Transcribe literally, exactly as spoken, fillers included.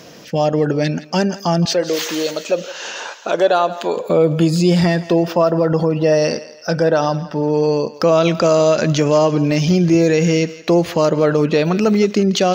Forward when unanswered होती है, मतलब अगर आप बिज़ी हैं तो फॉरवर्ड हो जाए, अगर आप कॉल का जवाब नहीं दे रहे तो फॉरवर्ड हो जाए। मतलब ये तीन चार